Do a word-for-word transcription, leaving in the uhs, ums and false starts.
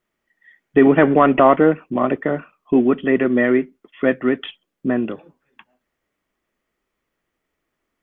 They would have one daughter, Monica, who would later marry Friedrich Mendel.